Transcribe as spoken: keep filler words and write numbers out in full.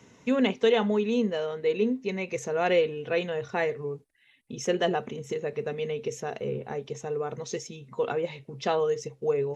Y una historia muy linda donde Link tiene que salvar el reino de Hyrule. Y Zelda es la princesa que también hay que, sa- eh, hay que salvar. No sé si co- habías escuchado de ese juego.